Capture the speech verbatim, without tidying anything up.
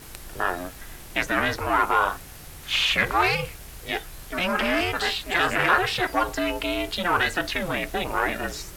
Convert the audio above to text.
Hmm. Yes, there is more of a... Should we? Yeah. Engage? Does the other ship want to engage? You know, it's a two-way thing, right? There's